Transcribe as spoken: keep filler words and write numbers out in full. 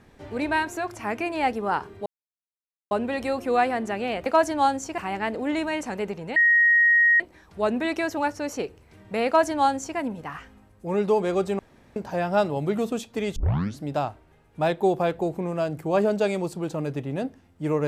우리 마음속 작은 이야기와 원불교 교화 현장의 매거진원 시간 다양한 울림을 전해드리는 원불교 종합 소식 매거진원 시간입니다. 오늘도 매거진원 다양한 원불교 소식들이 있습니다. 맑고 밝고 훈훈한 교화 현장의 모습을 전해드리는 일월의